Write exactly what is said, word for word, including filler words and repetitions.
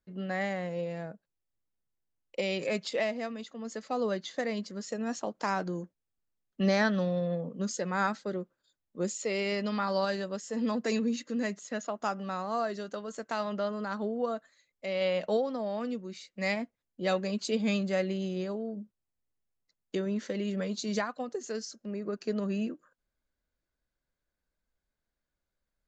né? É, é, é, é realmente como você falou, é diferente. Você não é assaltado, né, no, no semáforo. Você, numa loja, você não tem o risco, né, de ser assaltado numa loja, ou então você tá andando na rua, é, ou no ônibus, né, e alguém te rende ali. Eu, eu, infelizmente, já aconteceu isso comigo aqui no Rio.